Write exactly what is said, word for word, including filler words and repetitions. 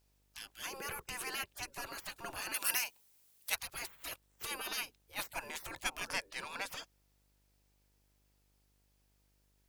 तपाईँ मेरो टिभीलाई चेक गर्न सक्नु भएन भने के तपाईँ सच्चै मलाई यसको निःशुल्क बदली दिनुहुनेछ?